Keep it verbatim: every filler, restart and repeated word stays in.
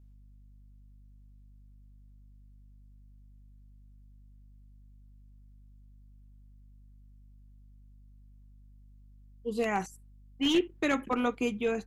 O sea, sí, pero por lo que yo